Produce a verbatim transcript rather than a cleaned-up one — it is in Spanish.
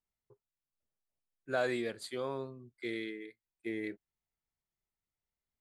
la diversión que, que